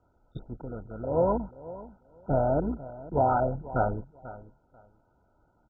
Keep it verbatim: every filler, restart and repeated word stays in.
is equal to below and y right.